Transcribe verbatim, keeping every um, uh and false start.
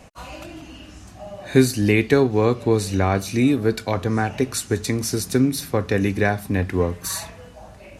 His later work was largely with automatic switching systems for telegraph networks.